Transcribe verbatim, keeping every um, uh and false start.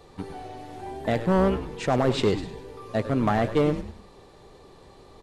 এখন সময় শেষ, এখন মায়াকে